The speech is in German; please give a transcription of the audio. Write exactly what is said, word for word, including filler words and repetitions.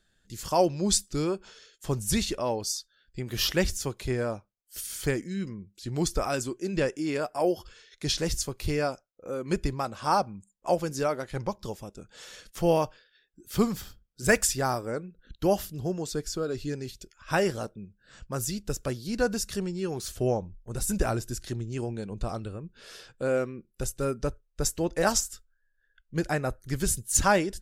Die Frau musste von sich aus den Geschlechtsverkehr verüben. Sie musste also in der Ehe auch Geschlechtsverkehr äh, mit dem Mann haben, auch wenn sie da gar keinen Bock drauf hatte. Vor fünf, sechs Jahren durften Homosexuelle hier nicht heiraten. Man sieht, dass bei jeder Diskriminierungsform, und das sind ja alles Diskriminierungen unter anderem, ähm, dass, da, dass, dass dort erst mit einer gewissen Zeit